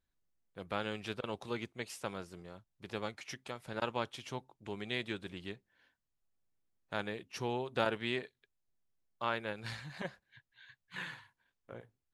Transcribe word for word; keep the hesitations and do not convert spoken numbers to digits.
Ya ben önceden okula gitmek istemezdim ya. Bir de ben küçükken Fenerbahçe çok domine ediyordu ligi. Yani çoğu derbiyi aynen.